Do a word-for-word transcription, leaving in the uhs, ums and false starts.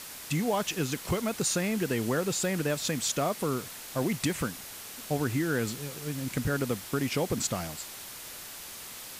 Do you watch, is equipment the same? Do they wear the same? Do they have the same stuff? Or are we different over here as compared to the British Open styles?